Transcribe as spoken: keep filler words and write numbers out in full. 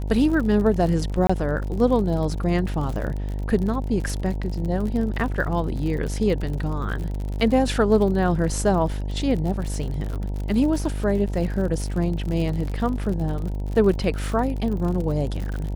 but he remembered that his brother, Little Nell's grandfather, could not be expected to know him after all the years he had been gone. And as for Little Nell herself, she had never seen him, and he was afraid if they heard a strange man had come for them, they would take fright and run away again.